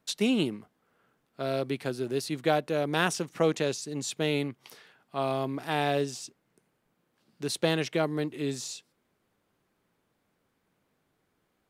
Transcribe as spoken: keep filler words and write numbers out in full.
steam uh, because of this. You've got uh, massive protests in Spain um, as the Spanish government is